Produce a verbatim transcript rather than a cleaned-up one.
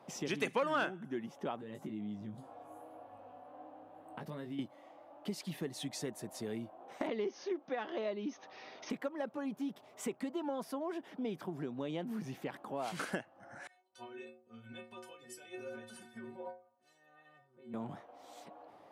J'étais pas loin. De l'histoire de la télévision. À ton avis, qu'est-ce qui fait le succès de cette série? Elle est super réaliste. C'est comme la politique, c'est que des mensonges, mais ils trouvent le moyen de vous y faire croire. Non.